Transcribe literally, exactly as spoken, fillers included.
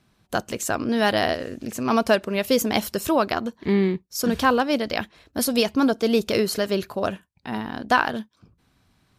att liksom, nu är det liksom amatörpornografi som är efterfrågad. Mm. Så nu kallar vi det det. Men så vet man då att det är lika usla villkor eh, där.